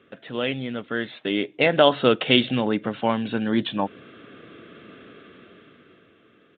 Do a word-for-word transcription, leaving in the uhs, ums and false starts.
at Tulane University and also occasionally performs in regional.